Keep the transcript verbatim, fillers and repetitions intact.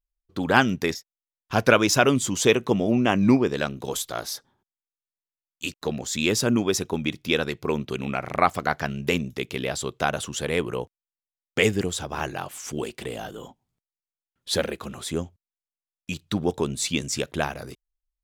torturantes atravesaron su ser como una nube de langostas. Y como si esa nube se convirtiera de pronto en una ráfaga candente que le azotara su cerebro, Pedro Zavala fue creado. Se reconoció y tuvo conciencia clara de